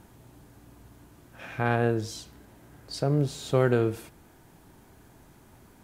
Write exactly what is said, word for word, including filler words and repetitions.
has some sort of